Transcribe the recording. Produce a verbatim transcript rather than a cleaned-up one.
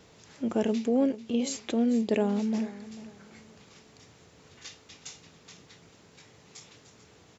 горбун из тондрамма